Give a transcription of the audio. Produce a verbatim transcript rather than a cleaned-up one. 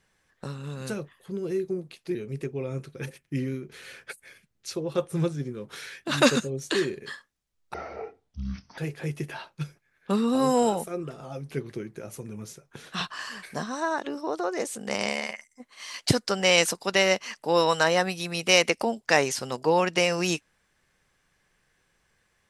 あじゃあ、この英語もきっとよ、見てごらんとかっていう挑発混じりの言い方をして、一回書いてた。あ、お母おー。さんだみたいなことを言って遊んでました。あ、なるほどですね。ちょっとね、そこで、こう、悩み気味で、で、今回、そのゴールデンウィーク